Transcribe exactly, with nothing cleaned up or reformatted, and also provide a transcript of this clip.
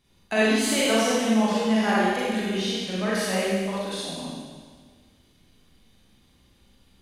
Un lycée d'enseignement général et technologique de Molsheim porte son nom.